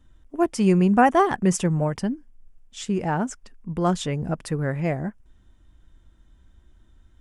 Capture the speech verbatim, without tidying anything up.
"What do you mean by that, Mister Morton?" she asked, blushing up to her hair.